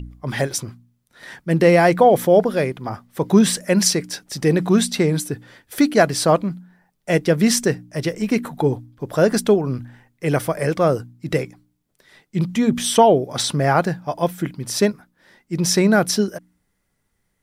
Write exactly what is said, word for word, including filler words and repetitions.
om halsen. Men da jeg i går forberedte mig for Guds ansigt til denne gudstjeneste, fik jeg det sådan, at jeg vidste, at jeg ikke kunne gå på prædikestolen eller for alteret i dag. En dyb sorg og smerte har opfyldt mit sind. I den senere tid